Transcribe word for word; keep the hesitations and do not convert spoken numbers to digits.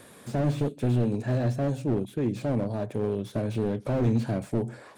三十就是你太太三十五岁以上的话，就算是高龄产妇。